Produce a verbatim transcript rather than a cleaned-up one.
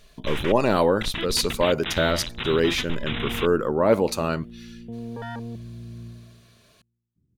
of one hour. Specify the task duration and preferred arrival time.